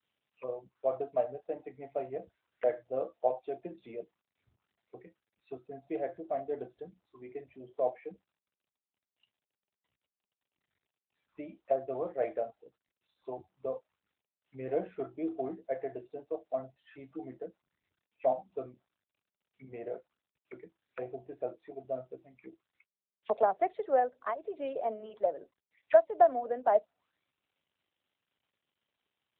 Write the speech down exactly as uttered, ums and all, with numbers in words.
uh, what does minus sign signify here? That the object is real. Okay, so since we had to find the distance, so we can choose the option C as our right answer. So the mirror should be held at a distance of zero point three two meters from the mirror. Okay, I hope this helps you with the answer. Thank you. For class lecture twelve, I I T J E E and NEET level, trusted by more than five